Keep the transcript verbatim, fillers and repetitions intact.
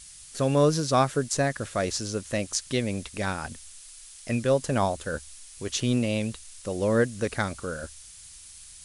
So Moses offered sacrifices of thanksgiving to God, and built an altar, which he named the Lord the Conqueror.